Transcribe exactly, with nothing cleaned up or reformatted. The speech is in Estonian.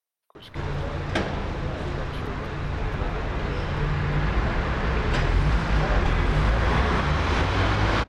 kuskile